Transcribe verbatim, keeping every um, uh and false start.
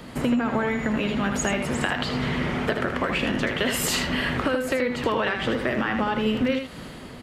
The thing about ordering from Asian websites is that the proportions are just closer to what would actually fit my body.